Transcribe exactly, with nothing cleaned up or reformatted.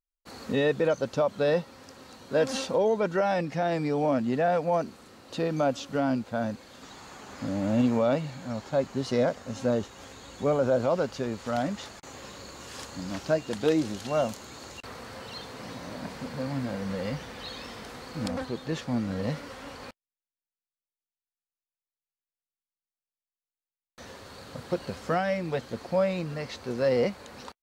Yeah, a bit up the top there. That's all the drone comb you want. You don't want too much drone comb. Uh, anyway, I'll take this out as those, well as those other two frames. And I'll take the bees as well. I'll put that one over there. And I'll put this one there. I'll put the frame with the queen next to there.